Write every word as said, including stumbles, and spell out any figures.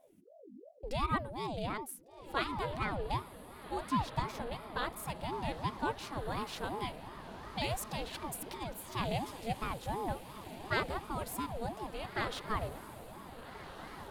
ড্যারন Williams final রাউন্ডে পঁচিশ দশমিক পাঁচ সেকেন্ডের রেকর্ড সময়ের সঙ্গে প্লেস্টেশন স্কিলস চ্যালেঞ্জ জেতার জন্য আধা কোর্সের গতিতে পাস করেন।